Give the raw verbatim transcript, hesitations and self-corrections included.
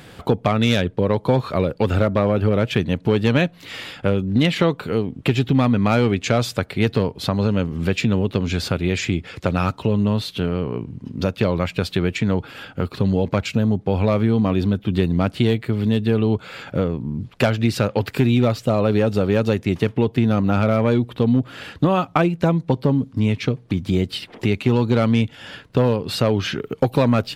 kopaný aj po rokoch, ale odhrabávať ho radšej nepôjdeme. Dnešok, keďže tu máme májový čas, tak je to samozrejme väčšinou o tom, že sa rieši tá náklonnosť. Zatiaľ našťastie väčšinou k tomu opačnému pohlaviu. Mali sme tu deň matiek v nedeľu. Každý sa odkrýva stále viac a viac. Aj tie teploty nám nahrávajú k tomu. No a aj tam potom niečo vidieť. Tie kilogramy, to sa už oklamať